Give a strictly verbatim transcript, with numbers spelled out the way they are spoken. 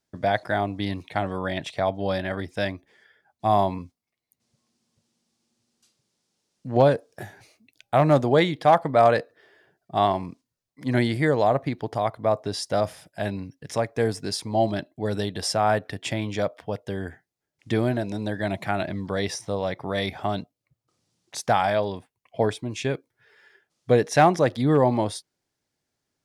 your background being kind of a ranch cowboy and everything. Um, what, I don't know, the way you talk about it, um, you know, you hear a lot of people talk about this stuff, and it's like there's this moment where they decide to change up what they're doing, and then they're going to kind of embrace the like Ray Hunt style of horsemanship. But it sounds like you were almost